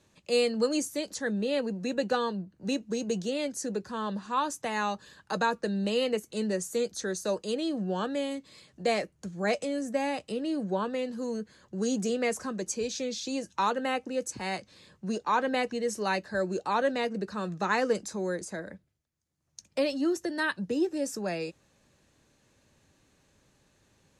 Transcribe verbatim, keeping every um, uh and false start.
And when we center men, we, we, become, we, we begin to become hostile about the man that's in the center. So any woman that threatens that, any woman who we deem as competition, she is automatically attacked. We automatically dislike her. We automatically become violent towards her. And it used to not be this way.